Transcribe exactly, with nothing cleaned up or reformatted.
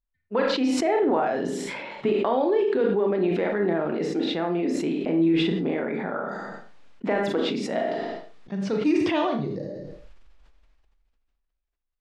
what she said was, the only good woman you've ever known is Michelle Musey, and you should marry her. That's what she said. And so he's telling you that.